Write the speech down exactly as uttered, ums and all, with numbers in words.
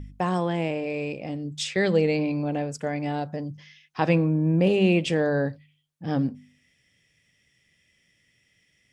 ballet and cheerleading when I was growing up, and having major um,